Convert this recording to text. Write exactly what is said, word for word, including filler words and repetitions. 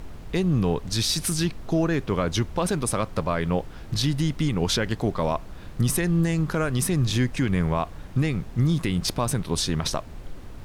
円の実質実行レートが じゅっパーセント 下がった場合の ジーディーピー の押し上げ効果はにせんねんからにせんじゅうきゅうねんは年 にてんいちパーセント としていました。